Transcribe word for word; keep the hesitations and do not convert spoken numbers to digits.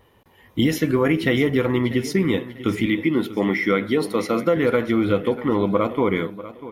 Если говорить о ядерной медицине, то Филиппины с помощью агентства создали радиоизотопную лабораторию.